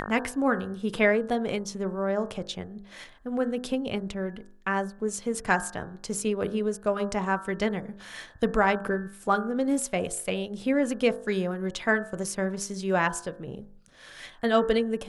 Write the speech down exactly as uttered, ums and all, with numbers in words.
Next morning he carried them into the royal kitchen, and when the king entered, as was his custom, to see what he was going to have for dinner, the bridegroom flung them in his face, saying, "Here is a gift for you in return for the services you asked of me." And opening the